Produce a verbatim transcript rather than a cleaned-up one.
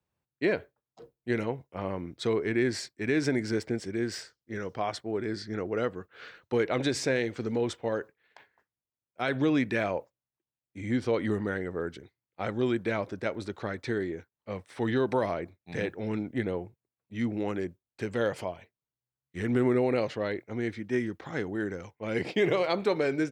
Yeah. You know, um, so it is, it is in existence. It is, you know, possible. It is, you know, whatever. But I'm just saying, for the most part, I really doubt you thought you were marrying a virgin. I really doubt that that was the criteria of for your bride mm-hmm. that on, you know, you wanted to verify. You hadn't been with no one else, right? I mean, if you did, you're probably a weirdo. Like, you know, I'm talking about in this